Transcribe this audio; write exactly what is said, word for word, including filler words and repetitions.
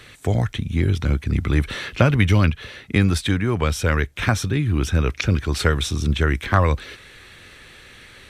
forty years now, can you believe? Glad to be joined in the studio by Sarah Cassidy, who is Head of Clinical Services, and Jerry Carroll,